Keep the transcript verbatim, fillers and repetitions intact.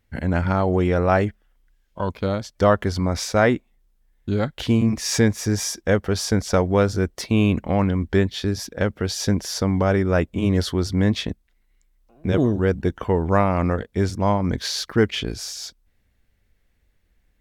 and the highway of life. Okay. It's dark as my sight. Yeah. Keen senses ever since I was a teen on them benches, ever since somebody like Enos was mentioned. Never Ooh. read the Quran or Islamic scriptures.